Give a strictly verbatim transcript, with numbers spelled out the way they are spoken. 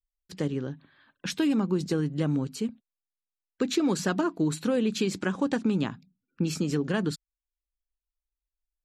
повторила. «Что я могу сделать для Моти?» «Почему собаку устроили через проход от меня?» — не снизил градус